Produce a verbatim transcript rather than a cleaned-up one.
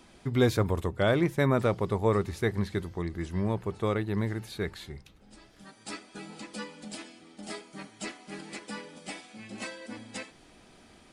Μπλε πορτοκάλι, θέματα από το χώρο της τέχνης και του πολιτισμού από τώρα και μέχρι τις έξι.